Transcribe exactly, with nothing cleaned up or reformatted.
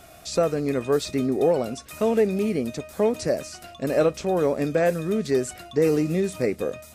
Southern University New Orleans held a meeting to protest an editorial in Baton Rouge's daily newspaper.